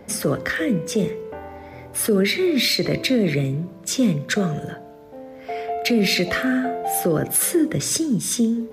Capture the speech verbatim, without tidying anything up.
所看见、所认识的这人健壮了，这是他所赐的信心